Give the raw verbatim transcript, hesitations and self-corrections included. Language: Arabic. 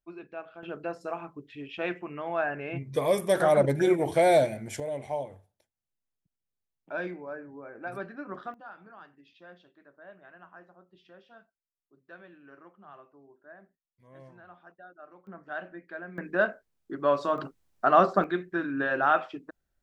الجزء بتاع الخشب ده الصراحه كنت شايفه ان هو يعني ايه، انت قصدك على خفيف بديل قوي. الرخام مش ورق الحائط؟ ايوه ايوه، لا بديل الرخام ده اعمله عند الشاشه كده فاهم، يعني انا عايز احط الشاشه قدام الركن على طول فاهم، بحيث ان اه. انا لو حد قاعد على الركنه مش عارف ايه الكلام من ده يبقى قصادها. انا اصلا جبت ال- العفش